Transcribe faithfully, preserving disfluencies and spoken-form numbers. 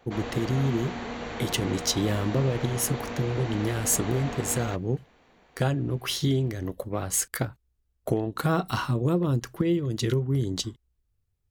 oguteriire ekyo nikiyamba abariisa okutunga obunyaasi bw'ente zaabo kandi n'okuhinga nikubaasika konka ahabwa abantu kweyongyera obwingi